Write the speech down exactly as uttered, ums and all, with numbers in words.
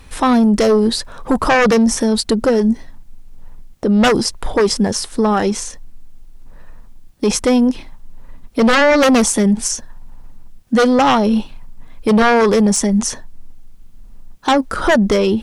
Find those who call themselves the good, the most poisonous flies. They sting in all innocence. They lie in all innocence. How could they